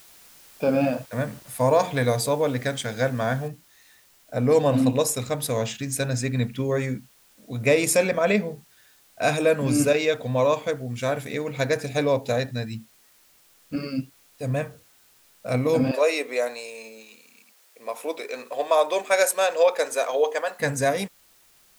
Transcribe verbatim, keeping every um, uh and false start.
تمام. تمام. فراح للعصابة اللي كان شغال معاهم، قال لهم انا مم. خلصت ال خمسة وعشرين سنة سجن بتوعي وجاي يسلم عليهم، اهلا مم. وازيك ومراحب ومش عارف ايه والحاجات الحلوة بتاعتنا دي. مم. تمام. قال لهم تمام. طيب يعني المفروض ان هم عندهم حاجة اسمها ان هو كان زع... هو كمان كان زعيم